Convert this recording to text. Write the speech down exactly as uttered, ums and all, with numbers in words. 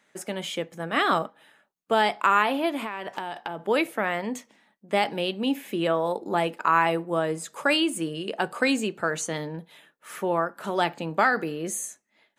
was going to ship them out. But I had had a, a boyfriend that made me feel like I was crazy, a crazy person for collecting Barbies.